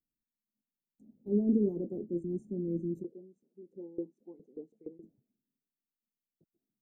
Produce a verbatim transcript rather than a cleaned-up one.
I learned a lot about business from raising chickens, he told Sports Illustrated.